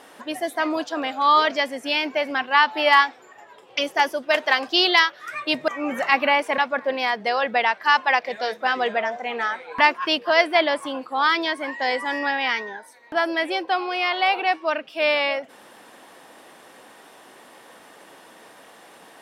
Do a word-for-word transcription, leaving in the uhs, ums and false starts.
La pista está mucho mejor, ya se siente, es más rápida, está súper tranquila y pues agradecer la oportunidad de volver acá para que todos puedan volver a entrenar. Practico desde los cinco años, entonces son nueve años. Me siento muy alegre porque